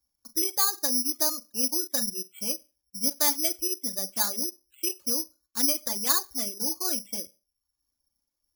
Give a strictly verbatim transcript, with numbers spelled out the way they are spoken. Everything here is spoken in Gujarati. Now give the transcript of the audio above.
કપ્લિતા સંગીતમ એવું સંગીત છે જે પહેલેથી જ રચાયું, શીખ્યું અને તૈયાર થયેલું હોય છે.